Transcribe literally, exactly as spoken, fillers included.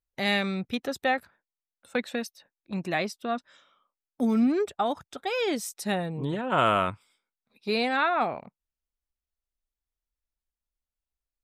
ähm, Petersberg, Volksfest in Gleisdorf und auch Dresden. Ja. Genau.